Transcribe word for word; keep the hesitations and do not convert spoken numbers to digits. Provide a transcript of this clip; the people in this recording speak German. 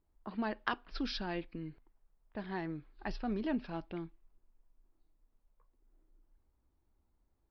auch mal abzuschalten daheim als Familienvater.